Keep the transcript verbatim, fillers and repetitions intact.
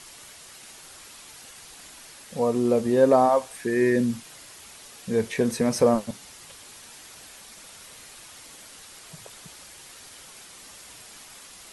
ولا بيلعب فين؟ إذا تشيلسي مثلا.